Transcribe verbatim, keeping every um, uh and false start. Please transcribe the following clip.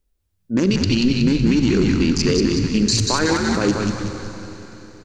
Many teens make videos these days inspired by